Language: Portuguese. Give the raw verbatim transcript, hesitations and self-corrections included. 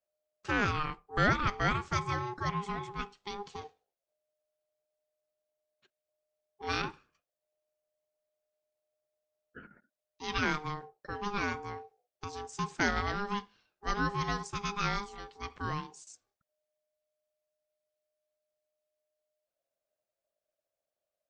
Cara, bora, bora fazer um corajoso Blackpink. Né? Irado, combinado. A gente se fala, vamos ver, vamos ouvir o novo C D dela junto depois.